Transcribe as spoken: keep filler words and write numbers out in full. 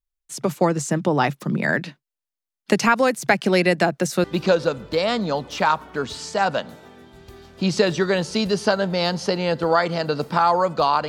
before The Simple Life premiered. The tabloid speculated that this was because of Daniel chapter seven. He says, you're going to see the Son of Man sitting at the right hand of the power of God.